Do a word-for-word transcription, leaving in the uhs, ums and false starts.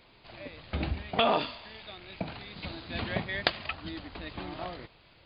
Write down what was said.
Hey, so you're going to cruise on this piece on this bed right here. You need to be taking off.